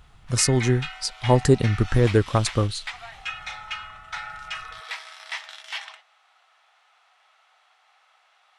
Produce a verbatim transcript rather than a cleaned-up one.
The soldiers halted and prepared their crossbows.